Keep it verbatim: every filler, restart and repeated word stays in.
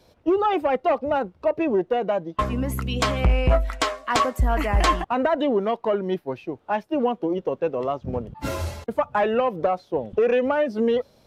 You know, if I talk now, Copy will tell Daddy. If you misbehave, I go tell Daddy. And Daddy will not call me for show. I still want to eat Otedolas money. In fact, I love that song. It reminds me